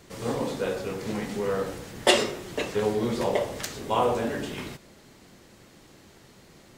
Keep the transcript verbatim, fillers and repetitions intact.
thermostat to the point where they'll lose a lot of energy.